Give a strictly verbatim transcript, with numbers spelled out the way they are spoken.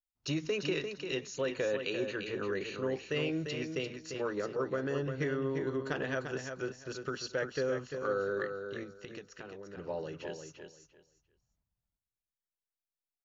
Do you think, Do you it, think it, it's like it's an like age or generational thing? thing? Do you think it's more younger women who, who kind of have this, this, this perspective, or do you think it's kind of women of all ages?